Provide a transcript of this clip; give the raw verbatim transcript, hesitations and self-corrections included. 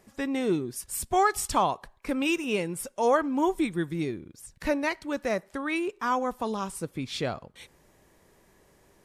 the news, sports talk, comedians, or movie reviews. Connect with that three-hour philosophy show.